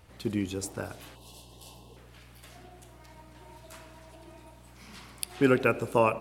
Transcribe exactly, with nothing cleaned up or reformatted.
to do just that. We looked at the thought